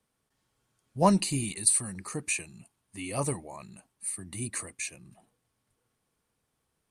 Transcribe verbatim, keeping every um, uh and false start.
One key is for encryption, the other one for decryption.